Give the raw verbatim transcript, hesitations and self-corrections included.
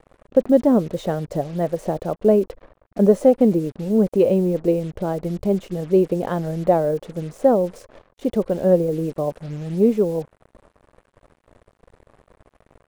But Madame de Chantelle never sat up late, and the second evening, with the amiably implied intention of leaving Anna and Darrow to themselves, she took an earlier leave of them than usual.